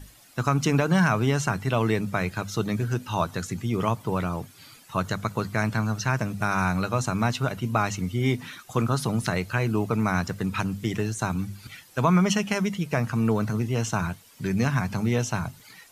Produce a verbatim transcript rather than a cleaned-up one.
แต่ความจริงแล้วเนื้อหาวิทยาศาสตร์ที่เราเรียนไปครับส่วนหนึ่งก็คือถอดจากสิ่งที่อยู่รอบตัวเราถอดจากปรากฏการณ์ทางธรรมชาติต่างๆแล้วก็สามารถช่วยอธิบายสิ่งที่คนเขาสงสัยใคร่รู้กันมาจะเป็นพันปีเลยซ้ำแต่ว่ามันไม่ใช่แค่วิธีการคำนวณทางวิทยาศาสตร์หรือเนื้อหาทางวิทยาศาสตร์